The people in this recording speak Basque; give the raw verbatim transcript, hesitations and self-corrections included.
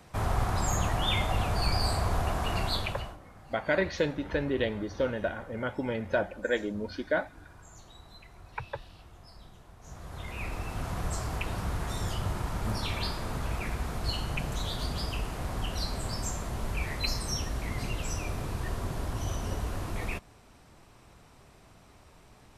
Bakarrik sentitzen diren gizon eta emakumeentzat reggae musika